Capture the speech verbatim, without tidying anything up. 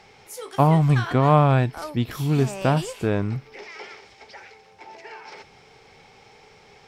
Oh mein Gott, wie cool ist das denn?